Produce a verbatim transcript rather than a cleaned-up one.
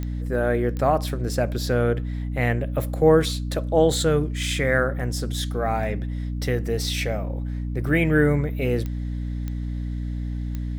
the, your thoughts from this episode, and of course to also share and subscribe to this show. The Green Room is